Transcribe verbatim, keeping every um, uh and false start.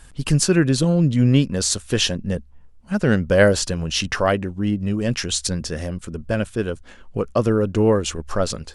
He considered his own uniqueness sufficient, and it rather embarrassed him when she tried to read new interests into him for the benefit of what other adorers were present.